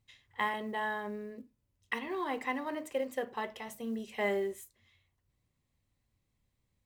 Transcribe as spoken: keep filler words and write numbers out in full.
And um, I don't know, I kind of wanted to get into podcasting because